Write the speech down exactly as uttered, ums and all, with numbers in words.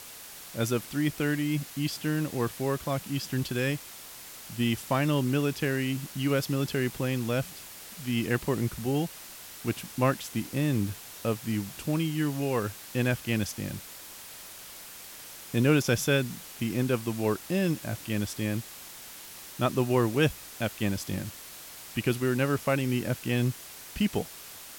As of three thirty Eastern or four o'clock Eastern today, the final military U S military plane left the airport in Kabul, which marks the end of the twenty-year war in Afghanistan. And notice I said the end of the war in Afghanistan, not the war with Afghanistan, because we were never fighting the Afghan people.